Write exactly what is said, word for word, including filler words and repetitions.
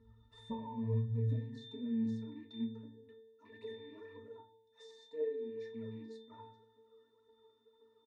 Far the vexed and sunny deepened and became louder. A stage rose back.